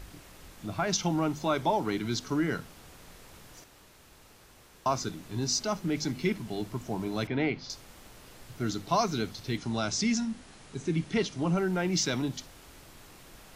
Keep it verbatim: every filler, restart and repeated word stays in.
the highest home run fly ball rate of his career. Velocity, and his stuff makes him capable of performing like an ace. If there's a positive to take from last season, it's that he pitched one hundred ninety-seven and two